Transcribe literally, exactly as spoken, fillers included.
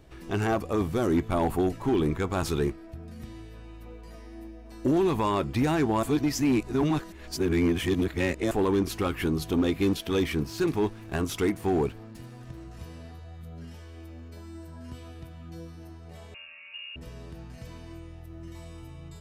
and have a very powerful cooling capacity. All of our D I Y follow instructions to make installation simple and straightforward.